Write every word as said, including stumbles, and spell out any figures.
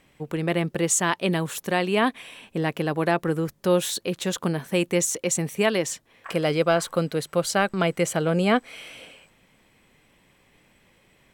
Su primera empresa en Australia en la que elabora productos hechos con aceites esenciales, que la llevas con tu esposa, Maite Salonia.